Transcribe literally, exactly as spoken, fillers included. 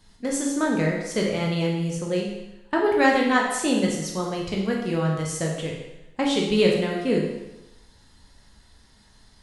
Missus Munger, said Annie uneasily, I would rather not see Missus Wilmington with you on this subject. I should be of no use.